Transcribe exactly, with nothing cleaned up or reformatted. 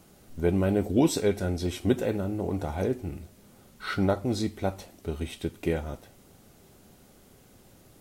Wenn meine Großeltern sich miteinander unterhalten, schnacken sie platt, berichtet Gerhard.